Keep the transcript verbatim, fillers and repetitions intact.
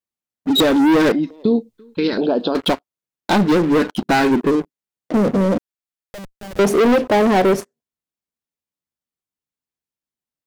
jamnya itu kayak nggak cocok aja buat kita gitu. Mm-mm. Terus ini kan harus